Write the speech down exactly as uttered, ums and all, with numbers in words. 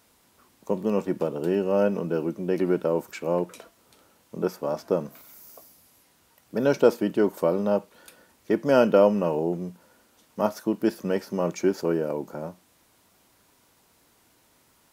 Kommt nur noch die Batterie rein und der Rückendeckel wird aufgeschraubt und das war's dann. Wenn euch das Video gefallen hat, gebt mir einen Daumen nach oben. Macht's gut, bis zum nächsten Mal. Tschüss, euer A O K.